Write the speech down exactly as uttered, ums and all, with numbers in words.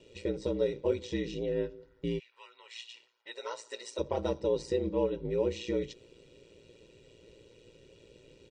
święconej ojczyźnie i wolności. jedenastego listopada to symbol miłości ojczyzny.